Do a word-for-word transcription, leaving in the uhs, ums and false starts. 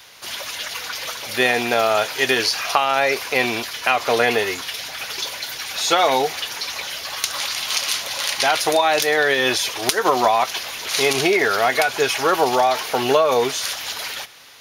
then uh, it is high in alkalinity. So that's why there is river rock in here. I got this river rock from Lowe's.